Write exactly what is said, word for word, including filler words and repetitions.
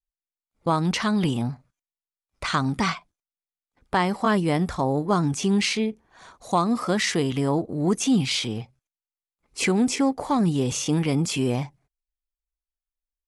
王昌龄，唐代。百花源头望京师，黄河水流无尽时。穷秋旷野行人绝，